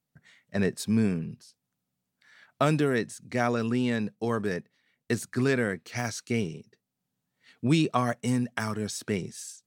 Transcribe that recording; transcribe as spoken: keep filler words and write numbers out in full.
and its moons. Under its Galilean orbit, its glitter cascade. We are in outer space,